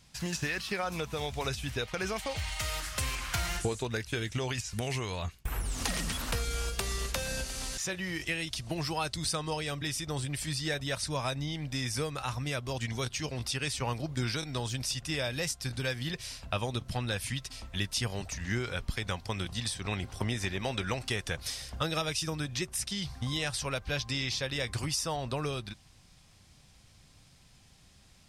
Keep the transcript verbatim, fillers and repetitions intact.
Smith et Ed Sheeran notamment pour la suite et après les infos. Retour de l'actu avec Loris, bonjour. Salut Eric, bonjour à tous. Un mort et un blessé dans une fusillade hier soir à Nîmes. Des hommes armés à bord d'une voiture ont tiré sur un groupe de jeunes dans une cité à l'est de la ville avant de prendre la fuite. Les tirs ont eu lieu près d'un point de deal selon les premiers éléments de l'enquête. Un grave accident de jet ski hier sur la plage des Chalets à Gruissant dans l'Aude.